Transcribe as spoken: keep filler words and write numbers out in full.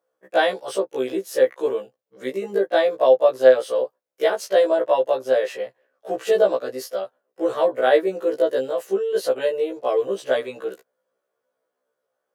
Time असो पयलींच set करून, विदीन द टायम पावपाक जाय असो, त्याच टायमार पावपाक जाय अशें, खुबशेंदां म्हाका दिसता, पूण हांव ड्रायव्हिंग करतां तेन्ना फुल्ल सगळे नेम पाळूनच ड्रायव्हिंग करतां.